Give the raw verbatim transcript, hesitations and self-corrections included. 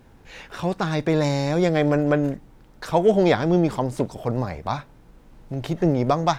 เขาตายไปแล้วยังไงมันมันเขาก็คงอยากให้มึงมีความสุขกับคนใหม่ปะมึงคิดอย่างนี้บ้างปะ